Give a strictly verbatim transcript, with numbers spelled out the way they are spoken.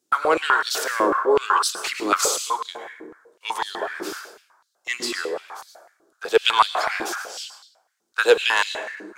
I wonder if there are words that people have spoken over your life, into your life, that have been like paths, that have been